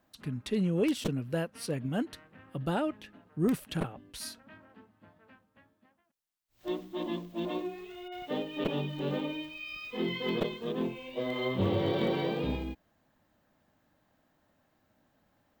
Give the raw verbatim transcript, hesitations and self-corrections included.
Continuation of that segment about rooftops.